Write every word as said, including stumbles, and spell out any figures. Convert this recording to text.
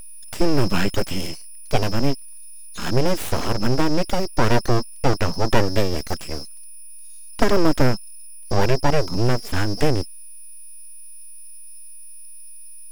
किन्नु भएको थिएँ, किनभने हामीले सहरभन्दा निकै परेको एउटा होटल लिएको थियो। तर म त वरिपरि घुम्न चाहन्थेँ नि।